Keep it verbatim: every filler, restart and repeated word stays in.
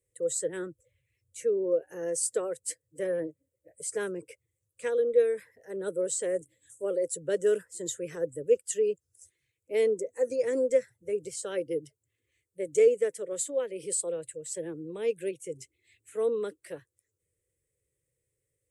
والسلام to uh, start the Islamic calendar. Another said, well, it's Badr since we had the victory. And at the end, they decided the day that Rasul alayhi salatu wasalam migrated from Mecca